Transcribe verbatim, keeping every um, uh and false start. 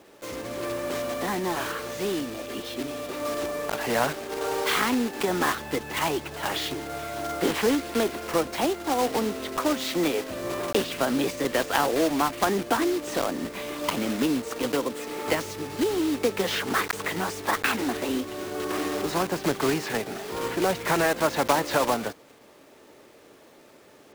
Danach sehne ich mich. Ach ja? Handgemachte Teigtaschen, gefüllt mit Potato und Kuschnip. Ich vermisse das Aroma von Banzon, einem Minzgewürz, das jede Geschmacksknospe anregt. Du solltest mit Grease reden. Vielleicht kann er etwas herbeizaubern.